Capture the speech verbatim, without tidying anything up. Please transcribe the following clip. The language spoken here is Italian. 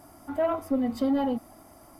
sulle ceneri